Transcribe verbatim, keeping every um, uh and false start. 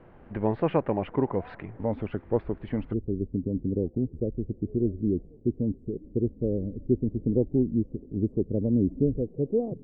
Wąsosza Tomasz Krukowski. Wąsoszek powstał w tysiąc czterysta dwudziestym piątym roku. Zaczął się rozwijać. W tysiąc czterysta trzydziestym szóstym roku już wysłał prawa miejskie.